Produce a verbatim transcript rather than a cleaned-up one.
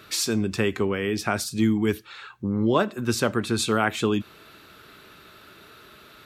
and the takeaways has to do with what the separatists are actually